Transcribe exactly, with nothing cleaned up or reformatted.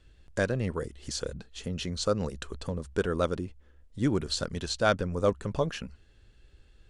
"At any rate," he said, changing suddenly to a tone of bitter levity, "you would have sent me to stab him without compunction."